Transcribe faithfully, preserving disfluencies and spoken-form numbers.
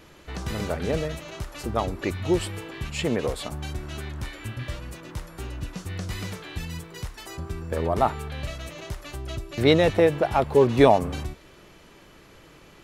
Manganhene se dá um pico de gosto chimiroso. E voilà! Vinete de acordeon.